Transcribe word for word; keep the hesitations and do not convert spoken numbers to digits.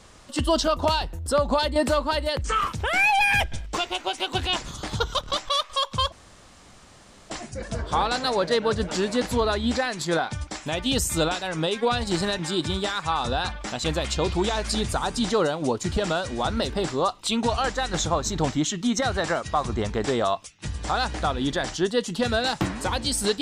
去坐车，快走快点，走快点！哎呀，快开快开快开！好了，那我这波就直接坐到一站去了。奶弟死了，但是没关系，现在机已经压好了。那现在囚徒压机、杂技救人，我去天门，完美配合。经过二站的时候，系统提示地窖在这儿，报个点给队友。好了，到了一站，直接去天门了。杂技死的。